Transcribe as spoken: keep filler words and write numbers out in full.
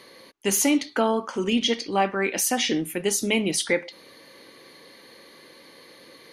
The Saint Gall Collegiate Library accession for this manuscript